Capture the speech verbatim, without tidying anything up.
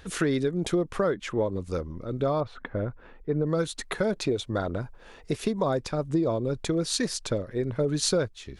freedom to approach one of them and ask her, in the most courteous manner, if he might have the honour to assist her in her researches.